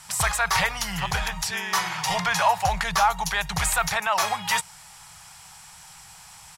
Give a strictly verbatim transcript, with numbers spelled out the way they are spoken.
Sag's ein Penny, rubbelt auf Onkel Dagobert, du bist ein Penner und gehst